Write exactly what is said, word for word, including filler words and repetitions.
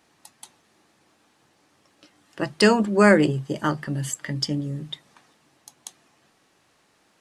But don't worry, the alchemist continued.